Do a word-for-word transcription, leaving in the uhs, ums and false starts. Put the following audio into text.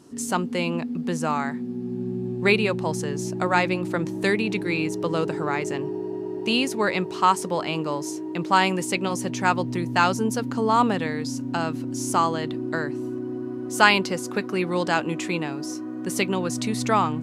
something bizarre. Radio pulses arriving from thirty degrees below the horizon. These were impossible angles, implying the signals had traveled through thousands of kilometers of solid Earth. Scientists quickly ruled out neutrinos. The signal was too strong,